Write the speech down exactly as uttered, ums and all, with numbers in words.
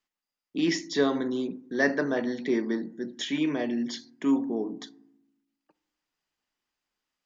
East Germany led the medal table with three medals, two golds.